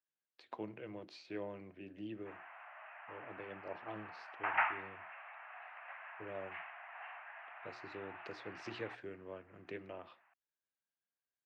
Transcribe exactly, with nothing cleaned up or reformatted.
Die Grundemotionen wie Liebe, äh, aber eben auch Angst irgendwie oder weißt du, so, dass wir uns sicher fühlen wollen und demnach